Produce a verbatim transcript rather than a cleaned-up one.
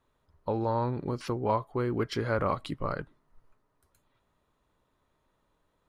along with the walkway which it had occupied.